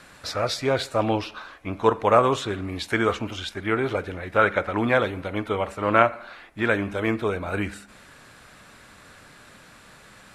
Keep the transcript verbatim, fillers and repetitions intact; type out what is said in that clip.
A Asia estamos incorporados el Ministerio de Asuntos Exteriores, la Generalitat de Cataluña, el Ayuntamiento de Barcelona y el Ayuntamiento de Madrid.